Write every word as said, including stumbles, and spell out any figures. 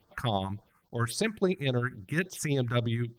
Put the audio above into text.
com or simply enter get C M W